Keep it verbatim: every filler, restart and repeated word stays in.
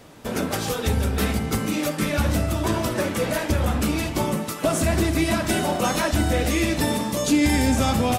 Você devia ter um placar de perigo. Diz agora.